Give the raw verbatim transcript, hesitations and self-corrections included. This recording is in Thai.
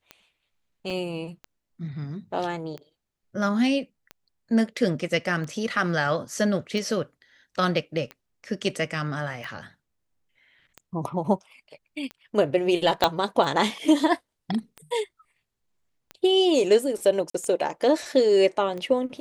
เอออือหือประมาณนี้เราให้นึกถึงกิจกรรมที่ทำแล้วสนุกที่สุดตอนเด็กๆคือกิจกรรมอะไรคะโอ้โหเหมือนเป็นวีรกรรมมากกว่านะ อืมที่รู้สึกสนุกสุดๆอะก็คือตอนช่วงที่